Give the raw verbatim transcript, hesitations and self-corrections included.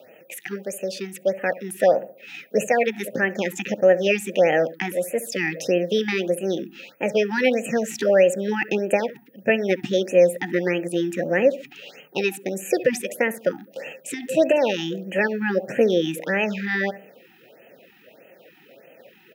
Conversations with Heart and Soul. We started this podcast a couple of years ago as a sister to V Magazine, as we wanted to tell stories more in depth, bring the pages of the magazine to life, and it's been super successful. So today, drum roll please, I have